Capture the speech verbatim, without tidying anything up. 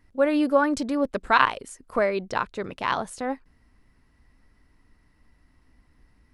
"What are you going to do with the prize?" queried Doctor McAllister.